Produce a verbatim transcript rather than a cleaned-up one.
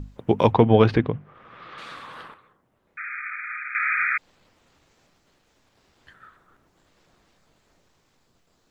À quoi bon rester, quoi.